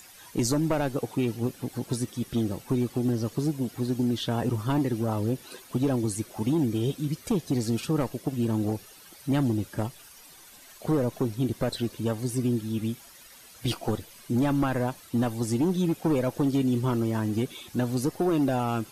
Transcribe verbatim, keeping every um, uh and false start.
izo mbaraga ukwiye kuzikipinga ukwiye kumeza kuzigumisha iruhande rwawe kugira ngo zikurinde ibitekerezo bishobora kukubwira ngo nyamuneka kubera ko Nkindi Patrick yavuze ibi ngibi bikore nyamara navuze ibi ngibi kubera ko ngiye n'impano yanjye navuze ko wenda